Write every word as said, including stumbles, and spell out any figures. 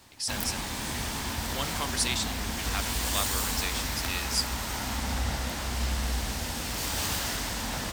Makes sense. And one conversation we've been having with a lot of organizations is